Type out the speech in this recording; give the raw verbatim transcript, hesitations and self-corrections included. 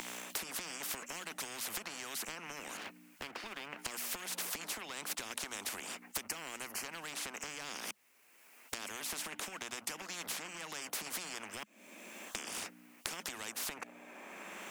T V for articles, videos, and more, including our first feature-length documentary, The Dawn of Generation A I. Matters is recorded at W J L A T V in one. Copyright Think.